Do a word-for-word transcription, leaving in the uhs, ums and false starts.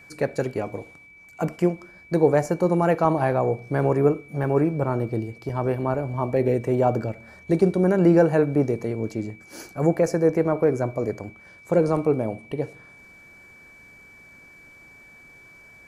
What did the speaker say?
Capture किया करो। अब क्यों? देखो वैसे तो तुम्हारे काम आएगा वो मेमोरेबल मेमोरी बनाने के लिए कि हाँ भाई हमारे वहाँ पे गए थे यादगार, लेकिन तुम्हें ना लीगल हेल्प भी देते हैं वो चीज़ें। अब वो कैसे देती है मैं आपको एग्जांपल देता हूँ। फॉर एग्जांपल मैं हूँ, ठीक है,